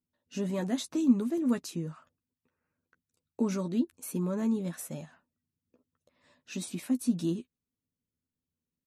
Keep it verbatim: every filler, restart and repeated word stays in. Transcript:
Je viens d'acheter une nouvelle voiture. Aujourd'hui, c'est mon anniversaire. Je suis fatiguée.